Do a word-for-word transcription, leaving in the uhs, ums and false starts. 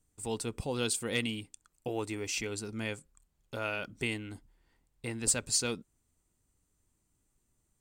of all, to apologise for any audio issues that may have uh, been in this episode.